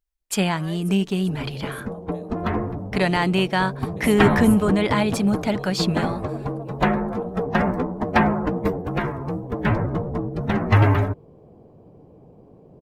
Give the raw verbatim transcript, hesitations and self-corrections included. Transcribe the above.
재앙이 네게 임하리라. 그러나 네가 그 근본을 알지 못할 것이며